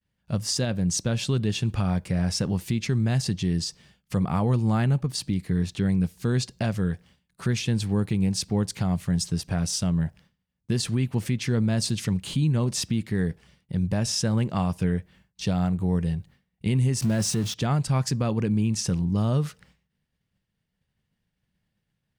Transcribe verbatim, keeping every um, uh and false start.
of seven special edition podcasts that will feature messages from our lineup of speakers during the first ever Christians Working in Sports conference this past summer. This week will feature a message from keynote speaker and best-selling author Jon Gordon. In his message, Jon talks about what it means to love